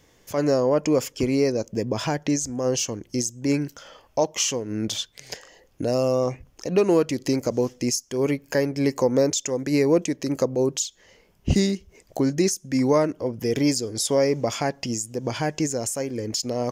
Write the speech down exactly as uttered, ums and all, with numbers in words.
fanya watu wafikirie that the Bahati's mansion is being auctioned. Now I don't know what you think about this story. Kindly comment tuambie what you think about he. Could this be one of the reasons why Bahati's the Bahati's are silent? Na